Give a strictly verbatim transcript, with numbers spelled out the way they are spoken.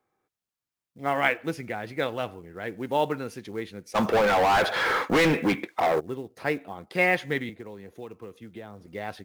All right, listen, guys, you got to level with me, right? We've all been in a situation at some point in our lives when we are a little tight on cash. Maybe you could only afford to put a few gallons of gas in